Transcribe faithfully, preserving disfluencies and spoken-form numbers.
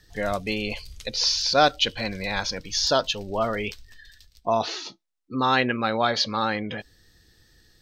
Girl B. It's such a pain in the ass, and it'd be such a worry off mine and my wife's mind.